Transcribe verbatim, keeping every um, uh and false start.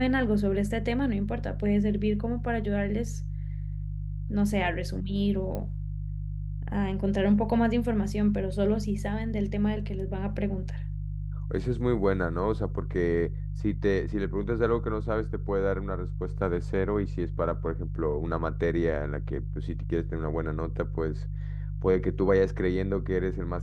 saben algo sobre este tema, no importa, puede servir como para ayudarles, no sé, a resumir o a encontrar un poco más de información, pero solo si saben del tema del que les van a preguntar. Eso es muy buena, ¿no? O sea, porque si te, si le preguntas de algo que no sabes, te puede dar una respuesta de cero y si es para, por ejemplo, una materia en la que, pues, si te quieres tener una buena nota, pues puede que tú vayas creyendo que eres el más